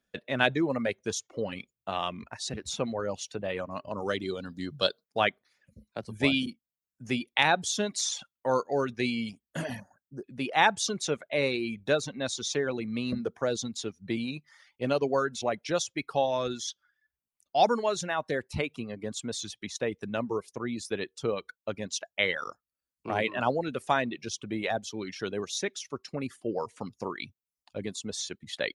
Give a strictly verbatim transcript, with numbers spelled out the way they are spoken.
And I do want to make this point. Um, I said it somewhere else today on a, on a radio interview, but like That's a the the absence or or the the absence of A doesn't necessarily mean the presence of B. In other words, like just because Auburn wasn't out there taking against Mississippi State the number of threes that it took against air, right? Mm-hmm. And I wanted to find it just to be absolutely sure. They were six for twenty-four from three against Mississippi State.